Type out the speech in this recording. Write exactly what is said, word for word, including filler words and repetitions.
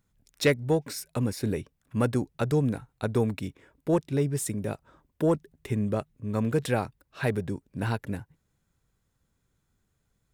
checkbox ꯑꯃꯁꯨ ꯂꯩ, ꯃꯗꯨ ꯑꯗꯣꯝꯅ ꯑꯗꯣꯝꯒꯤ ꯄꯣꯠ ꯂꯩꯕꯁꯤꯡꯗ ꯄꯣꯠ ꯊꯤꯟꯕ ꯉꯝꯒꯗ꯭ꯔ ꯍꯥꯏꯕꯗꯨ ꯅꯍꯥꯛꯅ